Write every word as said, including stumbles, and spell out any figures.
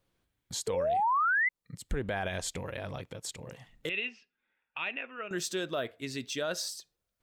story. It's a pretty badass story. I like that story. It is. I never understood, like, is it just